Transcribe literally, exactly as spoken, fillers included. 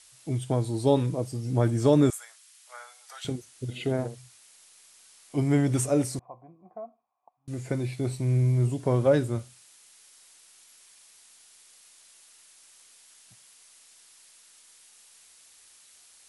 uns mal so Sonnen, also mal die Sonne sehen. Weil in Deutschland ist es sehr schwer. Und wenn wir das alles so verbinden können, fände ich das eine super Reise.